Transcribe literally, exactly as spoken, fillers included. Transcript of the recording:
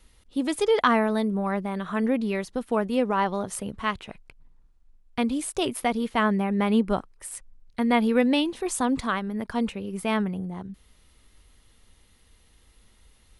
He visited Ireland more than a hundred years before the arrival of Saint Patrick, and he states that he found there many books, and that he remained for some time in the country examining them.